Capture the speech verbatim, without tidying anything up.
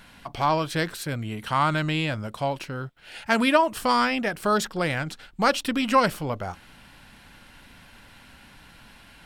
politics and the economy and the culture, and we don't find at first glance much to be joyful about.